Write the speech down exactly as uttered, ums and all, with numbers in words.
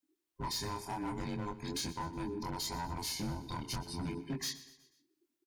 La seva fama deriva principalment de la celebració dels Jocs Olímpics.